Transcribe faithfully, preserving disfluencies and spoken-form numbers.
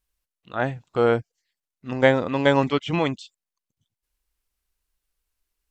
não é? Porque não ganham, não ganham todos muito.